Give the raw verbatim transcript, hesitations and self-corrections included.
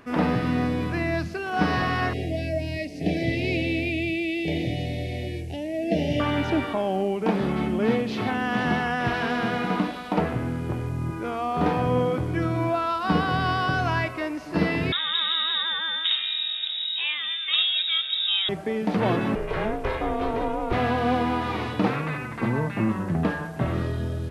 Hold an English hand. Go through all I can see. Life is one.